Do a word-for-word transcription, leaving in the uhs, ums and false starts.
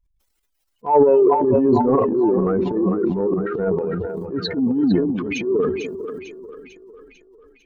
Although it is not really my favorite mode of traveling, it's convenient for sure.